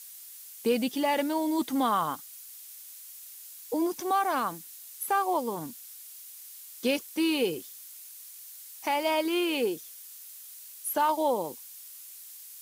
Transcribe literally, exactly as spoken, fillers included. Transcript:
Dediklərimi unutma. Unutmaram. Sağ olun. Getdik. Hələlik. Sağ ol.